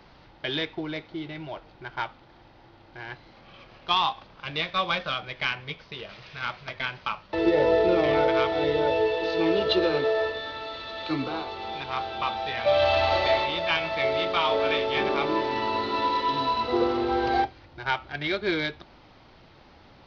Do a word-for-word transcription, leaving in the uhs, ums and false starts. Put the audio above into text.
เป็นเลขคู่เลขคี่ได้หมดนะครับนะก็อันนี้ก็ไว้สำหรับในการมิกซ์เสียงนะครับในการปรับนะครับนะครับปรับเสียงเสียงนี้ดังเสียงนี้เบาอะไรอย่างเงี้ยนะครับนะครับอันนี้ก็คือ